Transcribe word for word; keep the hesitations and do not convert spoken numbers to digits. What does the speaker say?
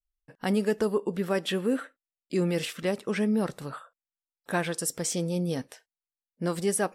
Они готовы убивать живых и умерщвлять уже мертвых. Кажется, спасения нет. Но внезапно